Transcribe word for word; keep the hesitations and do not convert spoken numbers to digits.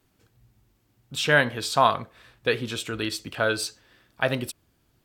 sharing his song that he just released, because I think it's